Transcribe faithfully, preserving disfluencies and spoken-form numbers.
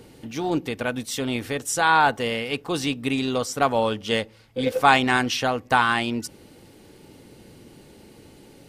giunte, traduzioni forzate, e così Grillo stravolge il Financial Times.